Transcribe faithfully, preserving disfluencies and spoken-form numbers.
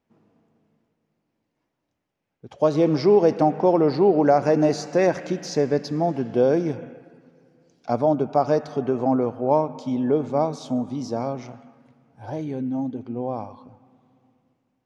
Le troisième jour est encore le jour où la reine Esther quitte ses vêtements de deuil avant de paraître devant le roi qui leva son visage rayonnant de gloire.